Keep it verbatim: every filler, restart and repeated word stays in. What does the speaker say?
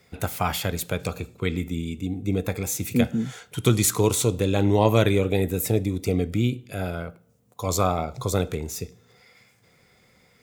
fascia rispetto a che quelli di, di, di metà classifica. Mm-hmm. Tutto il discorso della nuova riorganizzazione di U T M B, eh, cosa, cosa ne pensi?